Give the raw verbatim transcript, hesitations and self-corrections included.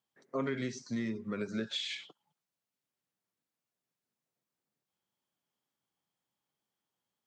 unreleased ليه ما نزلتش؟